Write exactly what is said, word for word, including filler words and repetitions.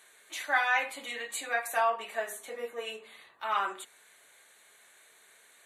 try to do the two X L because typically um,